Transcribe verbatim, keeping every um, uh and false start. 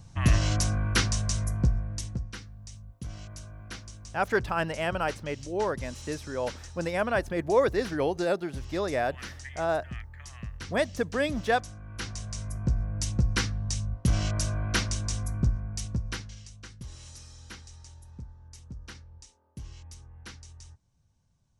After a time, the Ammonites made war against Israel. When the Ammonites made war with Israel, the elders of Gilead uh, went to bring Jephthah.